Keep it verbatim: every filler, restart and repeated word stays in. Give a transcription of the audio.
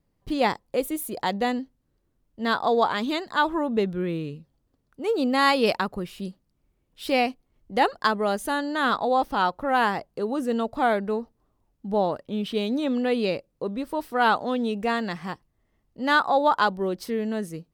pia esisi adan na ɔwɔ ahɛn ahorow bebree. Ne nyinaa yɛ akɔhwi. Hwɛ dɛm aborɔsan no a ɔwɔ faakor a ewudzi no kɔr do bɔ nhwɛanim no yɛ obi fofor a onnyi Ghana ha na ɔwɔ aborɔkyir no dze.